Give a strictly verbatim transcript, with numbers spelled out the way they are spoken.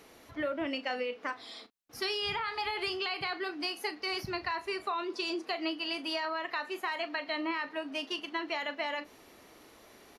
Upload होने का wait था। सो so, ये रहा मेरा रिंग लाइट। आप लोग देख सकते हो इसमें काफ़ी फॉर्म चेंज करने के लिए दिया हुआ और काफ़ी सारे बटन है। आप लोग देखिए कितना प्यारा प्यारा